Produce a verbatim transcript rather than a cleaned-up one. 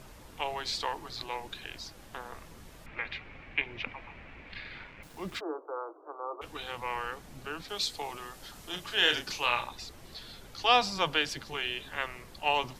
always start with lowercase um, letter in Java. We create that, and now that we have our very first folder, we create a class. Classes are basically um, all the